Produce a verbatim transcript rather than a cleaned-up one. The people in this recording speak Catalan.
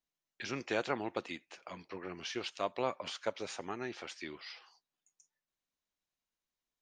És un teatre molt petit, amb programació estable els caps de setmana i festius.